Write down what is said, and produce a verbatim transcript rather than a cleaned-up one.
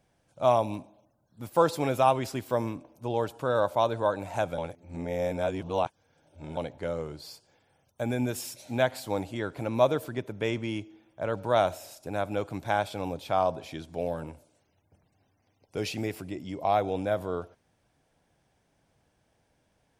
Um, the first one is obviously from the Lord's Prayer, Our Father who art in heaven. Man, how do you black when it goes? And then this next one here, can a mother forget the baby at her breast and have no compassion on the child that she has born? Though she may forget you, I will never